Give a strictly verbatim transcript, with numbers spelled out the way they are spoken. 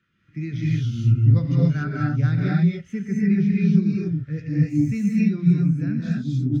três quilómetros quadrados diária, cerca de três mil seiscentos habitantes.